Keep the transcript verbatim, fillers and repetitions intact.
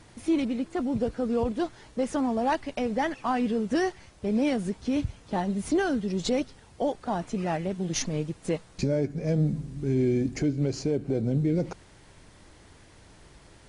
ile birlikte burada kalıyordu ve son olarak evden ayrıldı ve ne yazık ki kendisini öldürecek o katillerle buluşmaya gitti. Cinayetin en e, çözülme sebeplerinden biri de